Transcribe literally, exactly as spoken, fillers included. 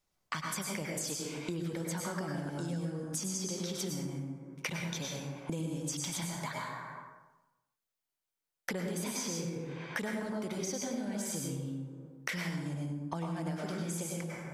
악착같이 일부러 적어가며 이어온 진실의 기준은 그렇게 내내 지켜졌다. 그런데 사실 그런 것들을 쏟아놓았으니 그 아이는 얼마나 후련했을까.